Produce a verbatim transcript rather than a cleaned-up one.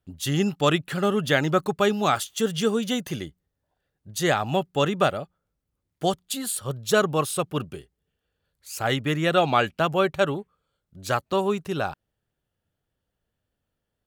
ଜିନ୍ ପରୀକ୍ଷଣରୁ ଜାଣିବାକୁ ପାଇ ମୁଁ ଆଶ୍ଚର୍ଯ୍ୟ ହୋଇଯାଇଥିଲି ଯେ ଆମ ପରିବାର ପଚିଶ ହଜାର ବର୍ଷ ପୂର୍ବେ ସାଇବେରିଆର ମାଲ୍‌ଟା ବୟ୍ ଠାରୁ ଜାତ ହୋଇଥିଲା।